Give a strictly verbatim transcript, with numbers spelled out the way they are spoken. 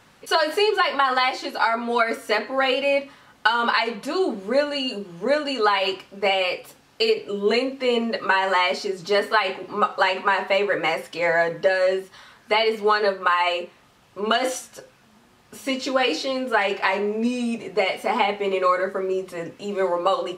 So it seems like my lashes are more separated. Um, I do really, really like that it lengthened my lashes just like my, like my favorite mascara does. That is one of my must situations. Like, I need that to happen in order for me to even remotely